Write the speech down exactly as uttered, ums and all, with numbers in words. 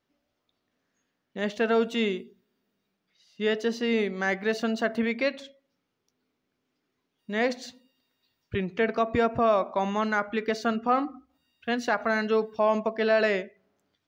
Next रोची CHSE migration certificate. Next printed copy of common application form. Friends आप जो form पकेला बेले